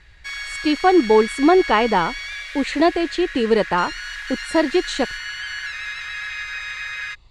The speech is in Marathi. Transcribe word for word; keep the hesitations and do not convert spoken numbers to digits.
स्टीफन बोल्ट्झमन कायदा उष्णतेची तीव्रता उत्सर्जित शक्ती